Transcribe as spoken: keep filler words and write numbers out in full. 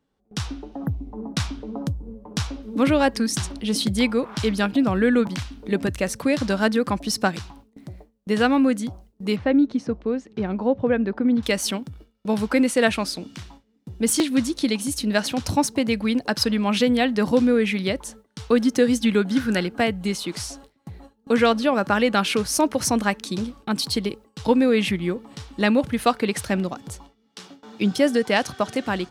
Bonjour à tous, je suis Diego et bienvenue dans Le Lobby, le podcast queer de Radio Campus Paris. Des amants maudits, des familles qui s'opposent et un gros problème de communication. Bon, vous connaissez la chanson. Mais si je vous dis qu'il existe une version transpédéguine absolument géniale de Roméo et Juliette, auditeuriste du Lobby, vous n'allez pas être déçus. Aujourd'hui, on va parler d'un show cent pour cent drag king, intitulé Roméo et Julio, l'amour plus fort que l'extrême droite. Une pièce de théâtre portée par les